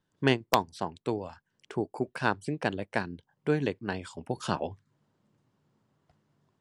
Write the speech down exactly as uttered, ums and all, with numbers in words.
แมงป่องสองตัวถูกคุกคามซึ่งกันและกันด้วยเหล็กในของพวกเขา